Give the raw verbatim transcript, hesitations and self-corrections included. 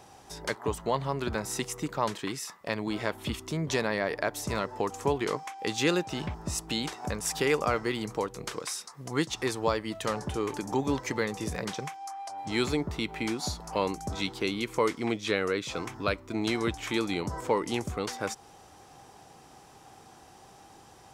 across one hundred sixty countries, and we have fifteen Gen A I apps in our portfolio, agility, speed, and scale are very important to us, which is why we turn to the Google Kubernetes Engine. Using T P Us on G K E for image generation, like the newer Trillium for inference, has